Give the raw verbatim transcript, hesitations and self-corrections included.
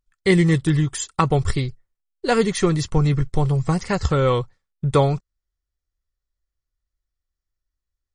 et lunettes de luxe à bon prix. La réduction est disponible pendant vingt-quatre heures, donc